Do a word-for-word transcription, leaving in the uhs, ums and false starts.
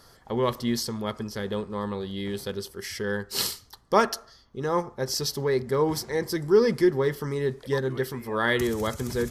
I will have to use some weapons I don't normally use, that is for sure. But, you know, that's just the way it goes. And it's a really good way for me to get a different variety of weapons out